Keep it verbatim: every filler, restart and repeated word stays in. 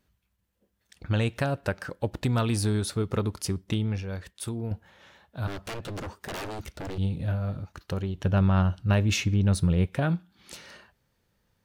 mlieka, tak optimalizujú svoju produkciu tým, že chcú tento druh kravy, ktorý, ktorý teda má najvyšší výnos mlieka,